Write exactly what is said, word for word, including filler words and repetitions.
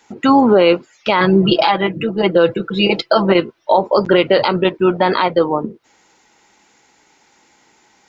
Two waves can be added together to create a wave of a greater amplitude than either one.